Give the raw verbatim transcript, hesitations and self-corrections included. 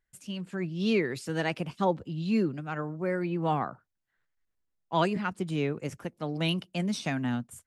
team for years so that I could help you no matter where you are. All you have to do is click the link in the show notes